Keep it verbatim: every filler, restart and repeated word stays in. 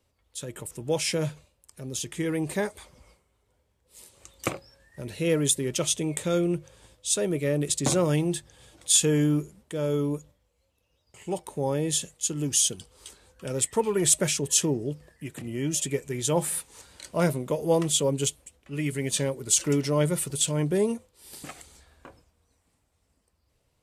take off the washer and the securing cap. And here is the adjusting cone. Same again, it's designed to go clockwise to loosen. Now there's probably a special tool you can use to get these off. I haven't got one, so I'm just levering it out with a screwdriver for the time being.